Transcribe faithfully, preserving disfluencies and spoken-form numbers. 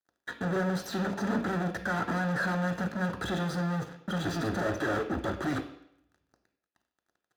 Nebudeme stříhat tyhle pravítka, ale necháme je tak nějak přirozeně rozvítat. Tak u takových